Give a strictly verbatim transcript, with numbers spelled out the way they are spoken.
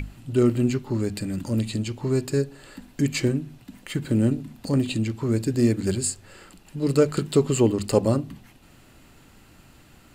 dördüncü kuvvetinin on ikinci kuvveti, üçün küpünün on ikinci kuvveti diyebiliriz. Burada kırk dokuz olur taban.